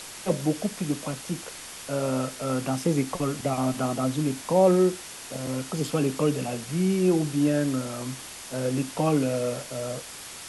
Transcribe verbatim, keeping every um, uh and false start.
il y a beaucoup plus de pratiques euh, euh, dans ces écoles, dans, dans, dans une école, euh, que ce soit l'école de la vie ou bien euh, euh, l'école euh, euh,